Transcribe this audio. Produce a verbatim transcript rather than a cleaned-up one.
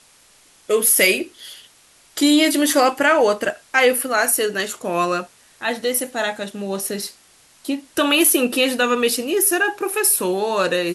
eu sei que ia de uma escola pra outra. Aí eu fui lá cedo na escola, ajudei a separar com as moças, que também, assim, quem ajudava a mexer nisso era professoras,